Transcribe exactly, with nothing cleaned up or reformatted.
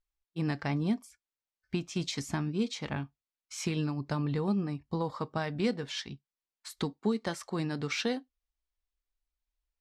И, наконец, к пяти часам вечера, сильно утомленный, плохо пообедавший, с тупой тоской на душе,